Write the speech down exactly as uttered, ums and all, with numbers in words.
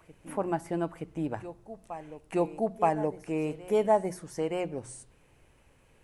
formación objetiva, que ocupa lo que, que, ocupa lo que queda de sus cerebros